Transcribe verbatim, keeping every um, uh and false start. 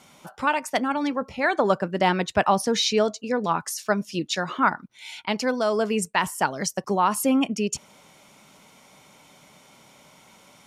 Products that not only repair the look of the damage, but also shield your locks from future harm. Enter LolaVie's bestsellers, the Glossing Detail